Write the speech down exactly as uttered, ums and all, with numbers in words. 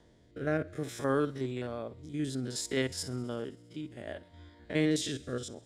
but I prefer the uh, using the sticks and the D-pad. I mean, it's just personal.